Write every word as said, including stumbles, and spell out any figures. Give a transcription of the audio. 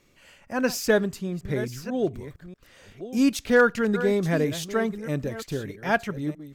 and a seventeen-page rulebook. Each character in the game had a strength and dexterity attribute,